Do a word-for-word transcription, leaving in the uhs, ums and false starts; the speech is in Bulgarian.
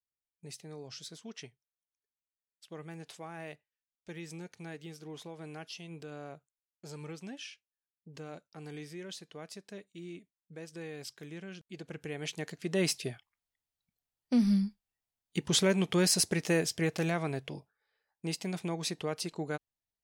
наистина лошо се случи. Според мен това е признак на един здравословен начин да замръзнеш, да анализираш ситуацията и без да я ескалираш и да предприемеш някакви действия. Mm-hmm. И последното е с приятеляването. Наистина в много ситуации, когато